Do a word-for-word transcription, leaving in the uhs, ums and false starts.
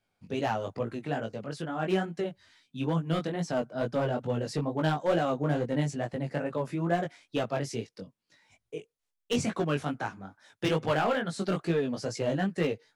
operados, porque claro, te aparece una variante y vos no tenés a, a toda la población vacunada, o la vacuna que tenés las tenés que reconfigurar y aparece esto. Eh, ese es como el fantasma, pero por ahora nosotros ¿qué vemos hacia adelante?